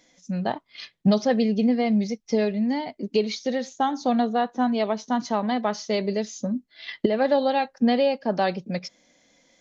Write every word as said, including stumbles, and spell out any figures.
içerisinde nota bilgini ve müzik teorini geliştirirsen sonra zaten yavaştan çalmaya başlayabilirsin. Level olarak nereye kadar gitmek